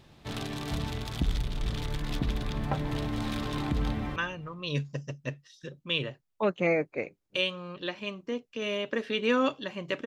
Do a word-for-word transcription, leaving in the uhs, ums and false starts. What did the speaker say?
Mano mío. Mira, Ok, ok. en la gente que prefirió, la gente